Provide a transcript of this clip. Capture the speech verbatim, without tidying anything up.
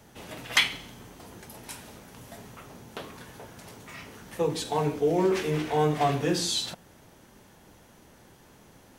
Folks, on or in, on on this